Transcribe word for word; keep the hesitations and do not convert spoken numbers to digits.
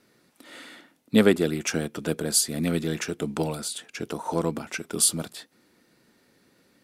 Nevedeli, čo je to depresia, nevedeli, čo je to bolesť, čo je to choroba, čo je to smrť.